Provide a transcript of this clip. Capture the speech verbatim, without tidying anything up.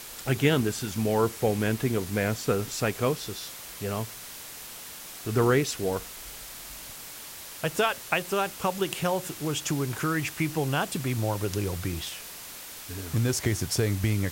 again, this is more fomenting of mass uh, psychosis, you know, the race war. I thought I thought public health was to encourage people not to be morbidly obese. In this case, it's saying being